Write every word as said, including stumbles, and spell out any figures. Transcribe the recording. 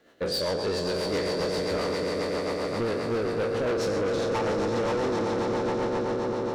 Assault is the fear that's come. The, the, the place in which I know